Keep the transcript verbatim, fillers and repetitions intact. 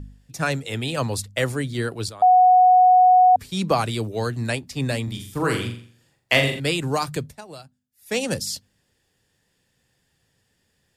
Time Emmy almost every year it was on. Peabody Award in nineteen ninety-three, and it made rockapella famous.